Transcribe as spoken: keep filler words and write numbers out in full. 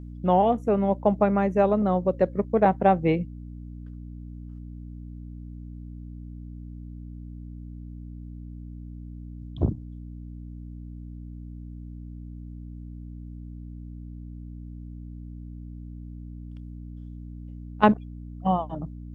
Nossa, eu não acompanho mais ela, não. Vou até procurar para ver. A- Ah.